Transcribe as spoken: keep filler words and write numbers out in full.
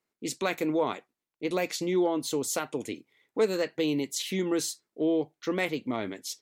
is black and white. It lacks nuance or subtlety, whether that be in its humorous or dramatic moments,